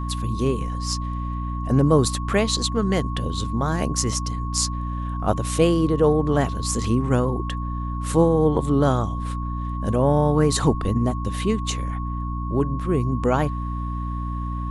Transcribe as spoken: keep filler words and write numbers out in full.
for years, and the most precious mementos of my existence are the faded old letters that he wrote, full of love, and always hoping that the future would bring bright